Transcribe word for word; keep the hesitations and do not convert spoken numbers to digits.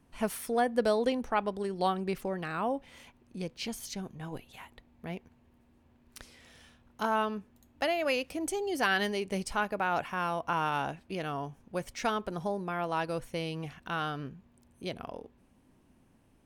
have fled the building probably long before now. You just don't know it yet, right? Um, but anyway, it continues on, and they, they talk about how, uh, you know, with Trump and the whole Mar-a-Lago thing, um, you know,